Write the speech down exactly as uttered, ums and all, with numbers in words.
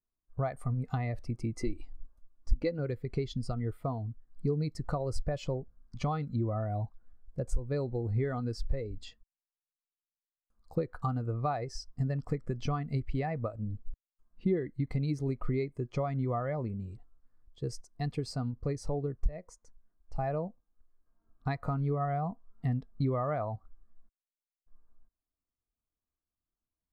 right from I F T T T. To get notifications on your phone, you'll need to call a special join U R L that's available here on this page. Click on a device and then click the Join A P I button. Here you can easily create the join U R L you need. Just enter some placeholder text, title, icon U R L, and U R L.